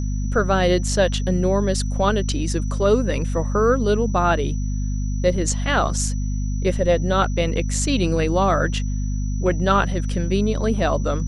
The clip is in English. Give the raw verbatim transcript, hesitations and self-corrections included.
provided such enormous quantities of clothing for her little body that his house, if it had not been exceedingly large, would not have conveniently held them.